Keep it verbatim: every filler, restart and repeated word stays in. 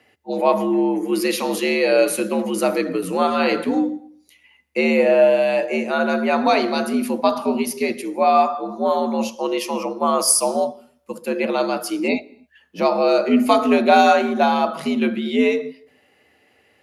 On va vous, vous échanger euh, ce dont vous avez besoin et tout. Et, euh, et un ami à moi, il m'a dit, il faut pas trop risquer, tu vois, au moins on, on échange au moins cent pour tenir la matinée. Genre, euh, une fois que le gars, il a pris le billet,